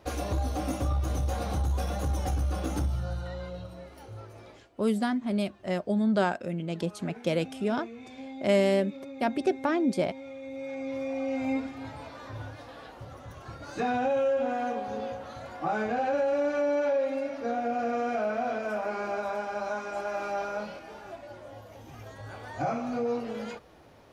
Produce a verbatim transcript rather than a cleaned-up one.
O yüzden hani e, onun da önüne geçmek gerekiyor. E, ya bir de bence